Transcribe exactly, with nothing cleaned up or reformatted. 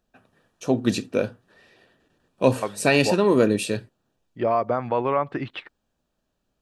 Çok gıcıktı. Of, Abi sen va- yaşadın mı böyle bir şey? ya ben Valorant'a ilk